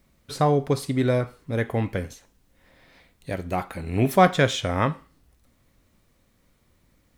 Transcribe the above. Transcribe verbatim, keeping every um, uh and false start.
sau o posibilă recompensă. Iar dacă nu faci așa,